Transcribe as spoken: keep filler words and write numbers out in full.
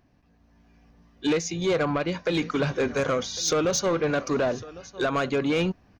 Le siguieron varias películas de terror solo sobrenatural, la mayoría